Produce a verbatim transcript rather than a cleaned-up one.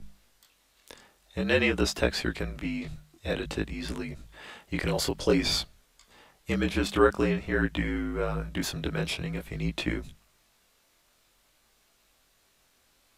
And any of this text here can be edited easily. You can also place images directly in here, do, uh, do some dimensioning if you need to.